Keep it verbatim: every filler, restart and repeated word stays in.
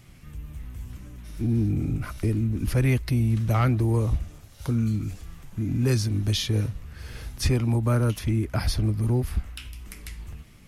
الفريق يبقى عنده كل لازم باش تصير المباراة في أحسن الظروف.